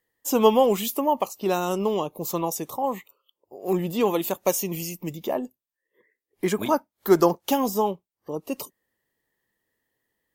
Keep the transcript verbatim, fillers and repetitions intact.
Ce moment où justement, parce qu'il a un nom à consonance étrange, on lui dit on va lui faire passer une visite médicale. Et je oui. crois que dans quinze ans, j'aurais peut-être